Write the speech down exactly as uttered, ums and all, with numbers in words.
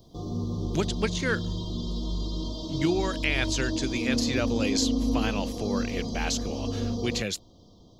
What's what's your your answer to the N C double A's Final Four in basketball, which has